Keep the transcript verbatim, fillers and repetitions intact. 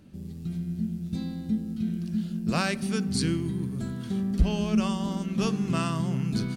Like the dew poured on the mound